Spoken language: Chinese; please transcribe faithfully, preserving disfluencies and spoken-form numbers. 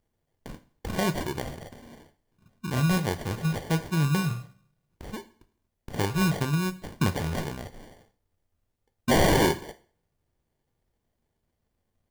太奇怪了，难道我昨天在做梦？我为什么这么尴尬呢？